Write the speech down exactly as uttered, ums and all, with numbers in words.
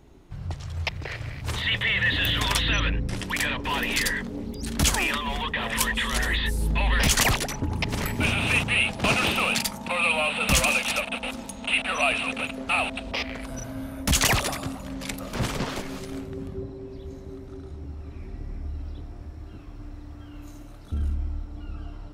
C P, this is Zulu seven. We got a body here. Be on the lookout for intruders. Over. This is C P. Understood. Further losses are unacceptable. Keep your eyes open. Out.